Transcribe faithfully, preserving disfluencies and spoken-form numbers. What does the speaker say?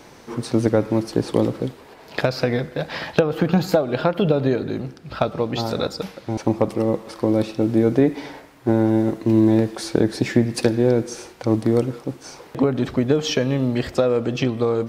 ფუცელზე გადმოსწია ეს ყველაფერი. გასაგებია. რა თვითონ სწავლი ხარ თუ დადიოდი მხატვრობის წრეზე? სამხატვრო სკოლაში დადიოდი. მე ექვსი შვიდი წელია რაც დავდივარ ახლა. გვერდით გვიდევს შენი მიღწევები, ჯილდოები?